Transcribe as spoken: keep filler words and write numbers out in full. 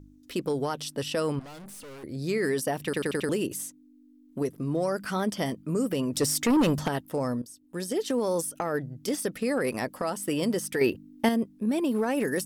People watched the show months or years after release. With more content moving to streaming platforms, residuals are disappearing across the industry, and many writers